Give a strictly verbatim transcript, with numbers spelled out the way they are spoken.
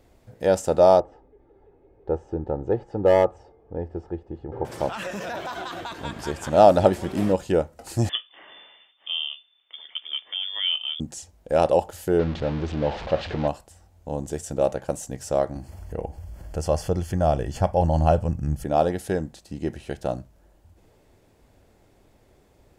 Erster Dart. Das sind dann sechzehn Darts, wenn ich das richtig im Kopf habe. Und sechzehn, ja, und dann habe ich mit ihm noch hier. Und er hat auch gefilmt, wir haben ein bisschen noch Quatsch gemacht. Und sechzehn Dart, da kannst du nichts sagen. Jo, das war's Viertelfinale. Ich habe auch noch ein Halb- und ein Finale gefilmt, die gebe ich euch dann.